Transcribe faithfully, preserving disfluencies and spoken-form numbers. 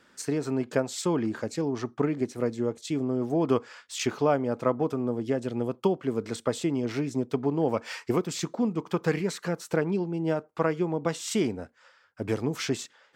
срезанной консоли и хотела уже прыгать в радиоактивную воду с чехлами отработанного ядерного топлива для спасения жизни Табунова. И в эту секунду кто-то резко отстранил меня от проема бассейна. Обернувшись,